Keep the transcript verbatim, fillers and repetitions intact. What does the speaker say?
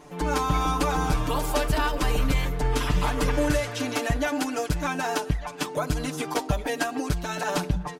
Comforta waine anubule chini na nyamulo tala. Wanu nifiko kambe na mutala.